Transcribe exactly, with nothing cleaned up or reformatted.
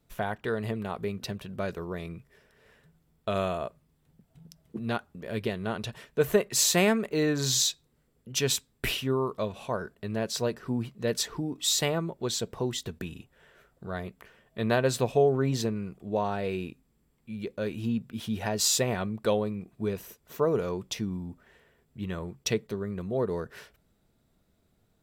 factor in him not being tempted by the ring. Uh, not again, not enti- the thing. Sam is just pure of heart, and that's like who that's who Sam was supposed to be, right? And that is the whole reason why uh, he he has Sam going with Frodo to, you know, take the ring to Mordor.